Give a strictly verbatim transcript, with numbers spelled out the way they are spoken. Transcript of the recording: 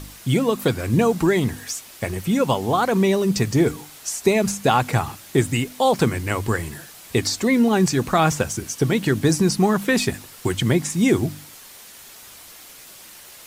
You look for the no-brainers, and if you have a lot of mailing to do, Stamps dot com is the ultimate no-brainer. It streamlines your processes to make your business more efficient, which makes you